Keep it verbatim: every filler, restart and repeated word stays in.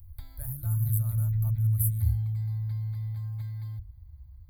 پہلا ہزارہ قبل مسیح۔